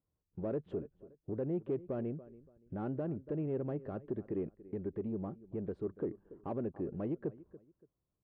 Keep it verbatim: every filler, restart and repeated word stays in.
வரச் சொல், உடனே கேட்பானேன், நான் தான் இத்தனை நேரமாய் காத்திருக்கிறேன் என்று தெரியுமா என்ற சொற்கள் அவனுக்கு மயக்க